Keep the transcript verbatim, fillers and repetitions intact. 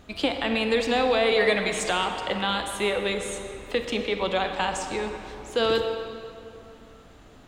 You can't, I mean, there's no way you're gonna be stopped and not see at least fifteen people drive past you. So